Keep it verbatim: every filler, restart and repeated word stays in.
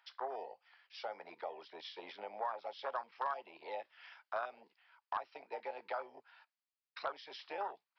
score so many goals this season, and why, as I said on Friday here, um, I think they're going to go closer still.